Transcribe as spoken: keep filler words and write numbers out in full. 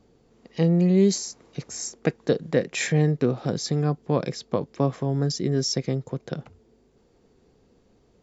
analysts expected that trend to hurt Singapore's export performance in the second quarter